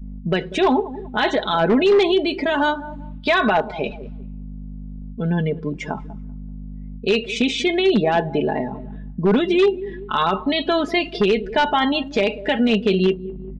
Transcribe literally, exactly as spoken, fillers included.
बच्चों, आज आरुणि नहीं दिख रहा, क्या बात है? उन्होंने पूछा। एक शिष्य ने याद दिलाया, गुरुजी, आपने तो उसे खेत का पानी चेक करने के लिए